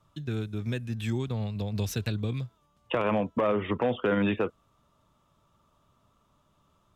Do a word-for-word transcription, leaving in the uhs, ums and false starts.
de, de mettre des duos dans, dans, dans cet album ? Carrément. Bah, je pense que la musique, ça